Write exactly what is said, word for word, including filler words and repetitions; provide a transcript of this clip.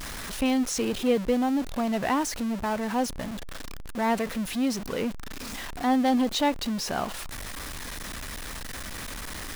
fancied he had been on the point of asking about her husband, rather confusedly, and then had checked himself.